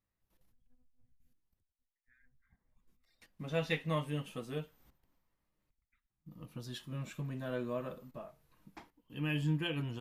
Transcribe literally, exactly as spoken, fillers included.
Mas acho que é que nós devíamos fazer? Francisco, devemos combinar agora. Pá, Imagine Dragons